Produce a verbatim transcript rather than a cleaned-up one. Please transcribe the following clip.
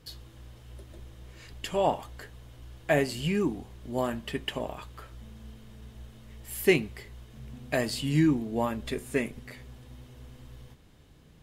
Talk as you want to talk. Think as you want to think.